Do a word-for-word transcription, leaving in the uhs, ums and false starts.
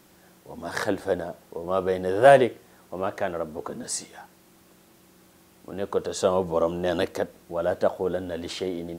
وما خلفنا وما بين ذلك وما كان ربك نسيا ونكو تسمى برم نينكت ولا تقولن لشيء